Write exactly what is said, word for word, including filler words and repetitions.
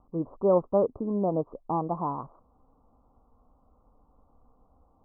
We've still thirteen minutes and a half.